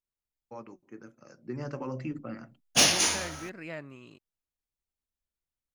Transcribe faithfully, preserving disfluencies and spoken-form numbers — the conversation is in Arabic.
بعض وكده، فالدنيا هتبقى لطيفة يعني. الموضوع فيها كبير يعني،